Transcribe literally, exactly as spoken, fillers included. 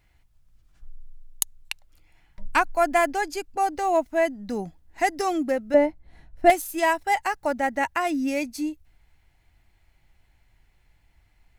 Akɔdadɔdzikpɔdɔwɔƒe do hedo ŋugbe be ƒe sia ƒe akɔdada ayi edzi.